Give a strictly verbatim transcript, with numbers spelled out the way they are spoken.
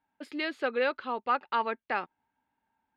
असल्यो सगळ्यो खावपाक आवडटा